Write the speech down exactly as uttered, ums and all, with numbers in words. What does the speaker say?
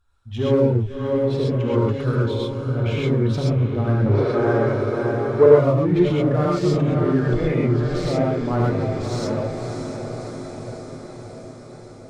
Joe, said George Kurtz, assuring some of the diners. Well, at least you've got something for your pains, sighed Michael.